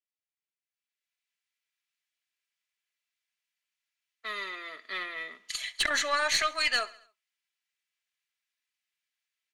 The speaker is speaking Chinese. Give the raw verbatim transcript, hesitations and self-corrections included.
嗯嗯，就是说社会的